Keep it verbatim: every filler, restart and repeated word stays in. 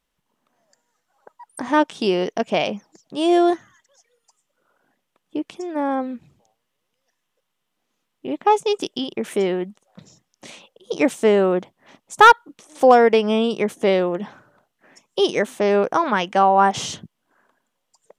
How cute. Okay. You... You can, um... You guys need to eat your food. Eat your food. Stop flirting and eat your food. Eat your food. Oh my gosh.